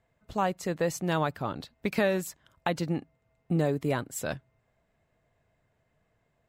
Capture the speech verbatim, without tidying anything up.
Apply to this? No, I can't, because I didn't know the answer.